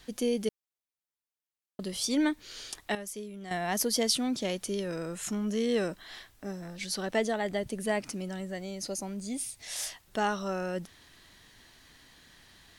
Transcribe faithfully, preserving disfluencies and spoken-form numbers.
Des de films. Euh, c'est une euh, association qui a été euh, fondée, euh, euh, je ne saurais pas dire la date exacte, mais dans les années soixante-dix, par euh,